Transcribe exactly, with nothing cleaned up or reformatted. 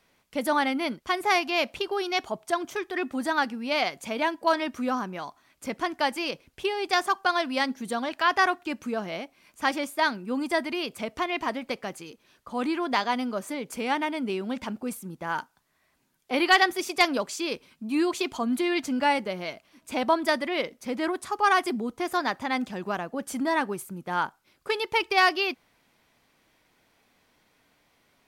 개정안에는 판사에게 피고인의 법정 출두를 보장하기 위해 재량권을 부여하며 재판까지 피의자 석방을 위한 규정을 까다롭게 부여해 사실상 용의자들이 재판을 받을 때까지 거리로 나가는 것을 제한하는 내용을 담고 있습니다. 에릭 아담스 시장 역시 뉴욕시 범죄율 증가에 대해 재범자들을 제대로 처벌하지 못해서 나타난 결과라고 진단하고 있습니다. 퀴니펙 대학이